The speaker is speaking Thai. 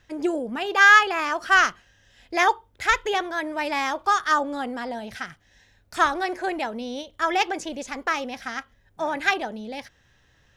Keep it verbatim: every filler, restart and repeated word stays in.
มันอยู่ไม่ได้แล้วค่ะแล้วถ้าเตรียมเงินไว้แล้วก็เอาเงินมาเลยค่ะขอเงินคืนเดี๋ยวนี้เอาเลขบัญชีดิฉันไปไหมคะโอนให้เดี๋ยวนี้เลยค่ะ